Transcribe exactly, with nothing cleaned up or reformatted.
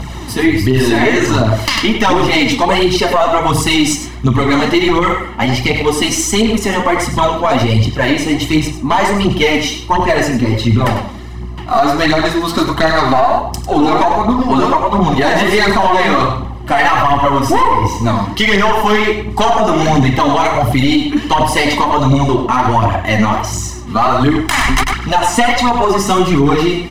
Beleza? Então, gente, como a gente tinha falado pra vocês no programa anterior, a gente quer que vocês sempre estejam participando com a gente. Pra isso, a gente fez mais uma enquete. Qual que era essa enquete, Igão? As melhores músicas do Carnaval ou da Copa do Mundo. Ou da Copa do Mundo. E adivinha qual ganhou? Carnaval pra vocês. Não. O que ganhou foi Copa do Mundo. Então, bora conferir. Top sete Copa do Mundo agora. É nóis. Valeu! Na sétima posição de hoje,